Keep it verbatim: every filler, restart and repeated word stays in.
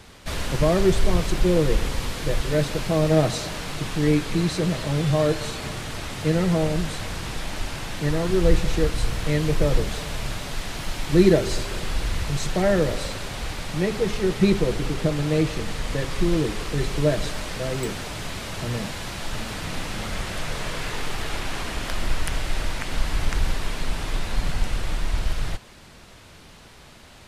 of our responsibility that rests upon us to create peace in our own hearts, in our homes, in our relationships, and with others. Lead us, inspire us, make us your people to become a nation that truly is blessed by you. Amen.